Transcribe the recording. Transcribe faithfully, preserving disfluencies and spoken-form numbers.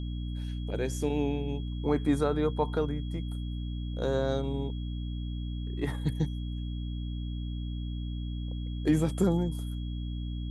Parece um, um episódio apocalíptico. Um... Exatamente.